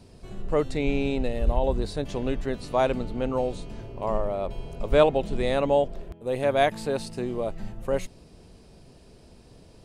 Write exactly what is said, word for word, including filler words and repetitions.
Protein and all of the essential nutrients, vitamins, minerals are uh, available to the animal. They have access to uh, fresh